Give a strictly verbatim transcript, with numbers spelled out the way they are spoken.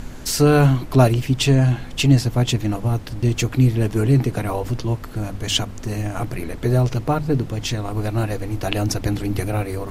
să clarifice cine se face vinovat de ciocnirile violente care au avut loc pe șapte aprilie. Pe de altă parte, după ce la guvernare a venit Alianța pentru Integrare